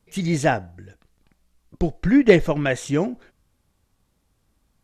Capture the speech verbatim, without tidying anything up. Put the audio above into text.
utilisable. Pour plus d'informations,